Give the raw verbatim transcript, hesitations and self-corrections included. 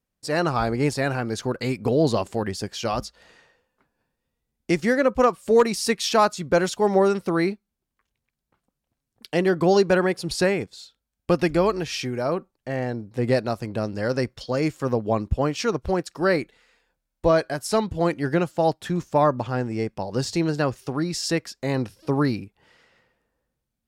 Anaheim. Against Anaheim, they scored eight goals off forty-six shots. If you're going to put up forty-six shots, you better score more than three. And your goalie better make some saves. But they go out in a shootout, and they get nothing done there. They play for the one point. Sure, the point's great. But at some point, you're going to fall too far behind the eight ball. This team is now three, six, and three.